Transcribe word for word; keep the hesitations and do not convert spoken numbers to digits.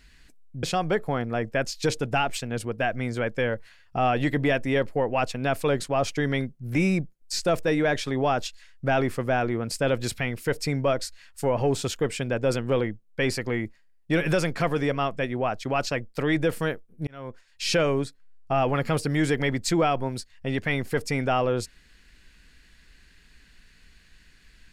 Sean Bitcoin, like that's just adoption is what that means right there. Uh, you could be at the airport watching Netflix while streaming the stuff that you actually watch value for value instead of just paying fifteen bucks for a whole subscription that doesn't really basically, you know, it doesn't cover the amount that you watch. You watch like three different, you know, shows. Uh, when it comes to music, maybe two albums and you're paying fifteen dollars.